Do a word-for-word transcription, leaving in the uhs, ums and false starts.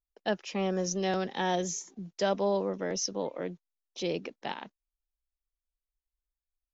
of tram is known as double reversible or jig back.